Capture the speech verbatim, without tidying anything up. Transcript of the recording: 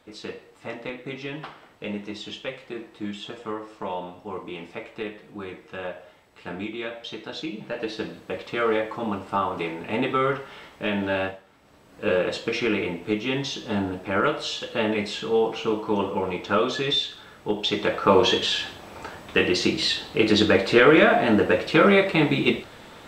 It's a fantail pigeon, and it is suspected to suffer from or be infected with uh, Chlamydia psittaci. That is a bacteria common found in any bird, and uh, uh, especially in pigeons and parrots, and it's also called ornithosis or psittacosis, the disease. It is a bacteria, and the bacteria can be